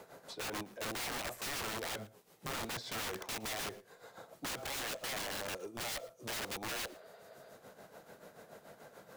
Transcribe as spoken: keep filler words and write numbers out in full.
So, and, and now my family, I wouldn't necessarily call my, my parent uh, that, that of a man.